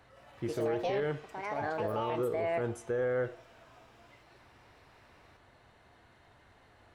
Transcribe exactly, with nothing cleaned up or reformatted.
Piece over right here. here. Wow, the fence there.